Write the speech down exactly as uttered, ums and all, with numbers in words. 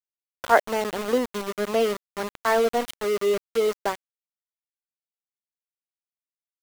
Cartman and Lucy remain when Kyle eventually reappears back.